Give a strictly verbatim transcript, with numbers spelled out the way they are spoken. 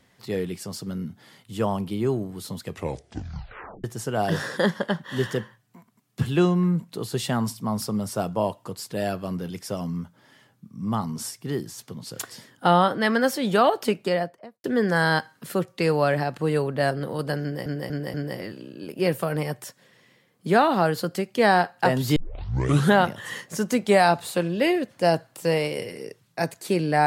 Jag är ju liksom som en Jan Guillou som ska prata. Lite sådär, lite plumpt, och så känns man som en så här bakåtsträvande liksom mansgris på något sätt. Ja, nej men alltså jag tycker att efter mina fyrtio år här på jorden och den en, en, en erfarenhet jag har, så tycker jag abs- ja, så tycker jag absolut att, att killar